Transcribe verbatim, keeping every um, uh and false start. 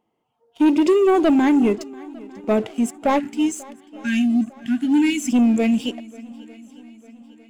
He didn't know the man yet, but his practice I would recognize him when he